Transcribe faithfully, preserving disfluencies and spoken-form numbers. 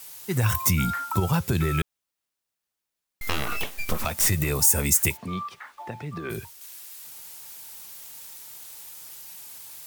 et Darty pour appeler le... Pour accéder au service technique, tapez deux.